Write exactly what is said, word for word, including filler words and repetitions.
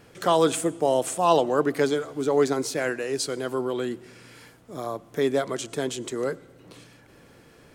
College football follower because it was always on Saturdays, so I never really uh, paid that much attention to it.